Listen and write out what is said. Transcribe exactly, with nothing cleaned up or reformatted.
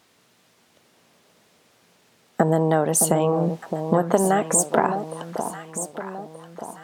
And then noticing with the next breath